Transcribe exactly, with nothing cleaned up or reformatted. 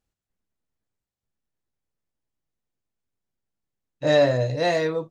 É, é, eu